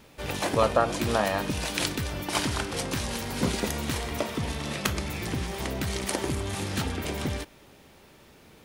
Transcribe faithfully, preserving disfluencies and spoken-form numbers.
buatan Tina ya.